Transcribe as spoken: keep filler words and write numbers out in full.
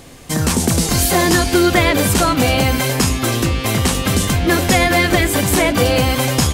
Sano tú debes comer.